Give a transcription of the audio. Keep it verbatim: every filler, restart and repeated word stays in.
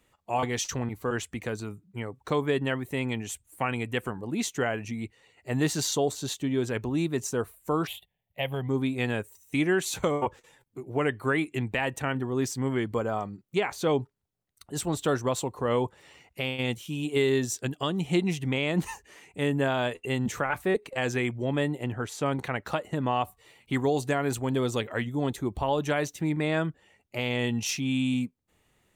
August twenty-first because of, you know, COVID and everything, and just finding a different release strategy. And this is Solstice Studios. I believe it's their first ever movie in a theater. So what a great and bad time to release the movie. But um, yeah, so this one stars Russell Crowe, and he is an unhinged man in uh, in traffic as a woman and her son kind of cut him off. He rolls down his window, is like, "Are you going to apologize to me, ma'am?" And she